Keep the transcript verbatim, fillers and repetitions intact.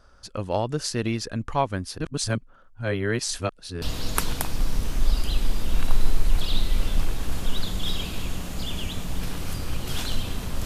of all the cities and provinces.